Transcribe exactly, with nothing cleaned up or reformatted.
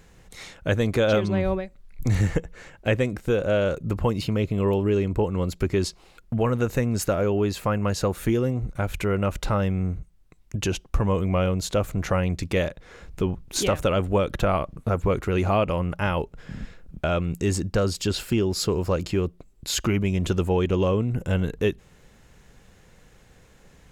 I think um, cheers, Naomi. I think that uh, the points you're making are all really important ones, because one of the things that I always find myself feeling after enough time just promoting my own stuff and trying to get the stuff yeah. that I've worked out, I've worked really hard on out, um, is it does just feel sort of like you're screaming into the void alone, and it